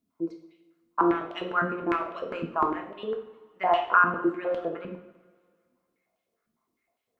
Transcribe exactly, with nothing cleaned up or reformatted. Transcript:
um, and worried about what they thought of me, that I was really limiting